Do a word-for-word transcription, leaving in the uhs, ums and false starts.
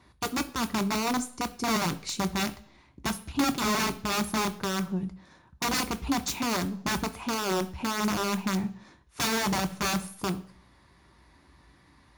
It looked like a rose-dipped lake, she thought, this pink and white blossom of girlhood, or like a pink cherub with its halo of pale yellow hair, followed by floss silk.